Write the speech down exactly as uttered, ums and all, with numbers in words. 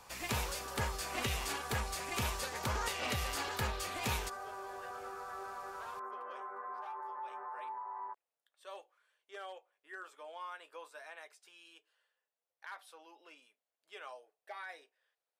So, you know, years go on, he goes to N X T, absolutely, you know, guy